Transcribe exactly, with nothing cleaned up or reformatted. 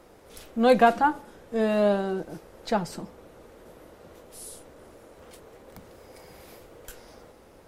No e gata e, czasu.